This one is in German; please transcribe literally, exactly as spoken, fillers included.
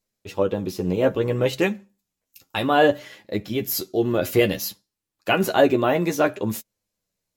ich heute ein bisschen näher bringen möchte. Einmal geht es um Fairness. Ganz allgemein gesagt um